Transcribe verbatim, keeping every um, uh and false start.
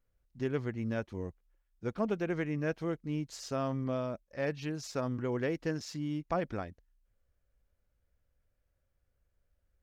delivery network. The content delivery network needs some uh, edges, some low latency pipeline.